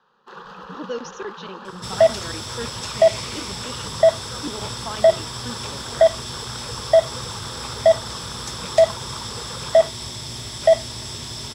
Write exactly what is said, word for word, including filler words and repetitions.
Although searching in binary search trees is efficient, you won't find any crucial ones.